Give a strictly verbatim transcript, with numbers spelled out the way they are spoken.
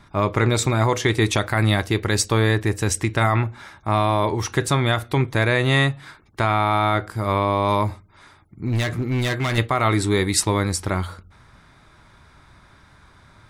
Pre mňa sú najhoršie tie čakania, tie prestoje, tie cesty tam. Už keď som ja v tom teréne, tak nejak, nejak ma neparalizuje vyslovene strach.